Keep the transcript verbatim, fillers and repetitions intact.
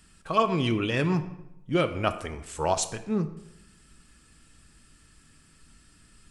Come, you limb, you have nothing frostbitten.